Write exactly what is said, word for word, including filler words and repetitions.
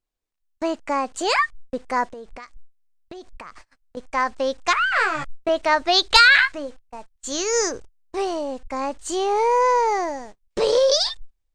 ピカチュウ、ピカピカ、ピカ、ピカピカ、ピカピカ、ピカチュウ、ピカチュウ。